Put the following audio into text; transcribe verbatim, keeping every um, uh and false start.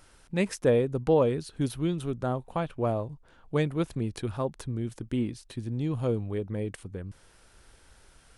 Next day the boys, whose wounds were now quite well, went with me to help to move the bees to the new home we had made for them.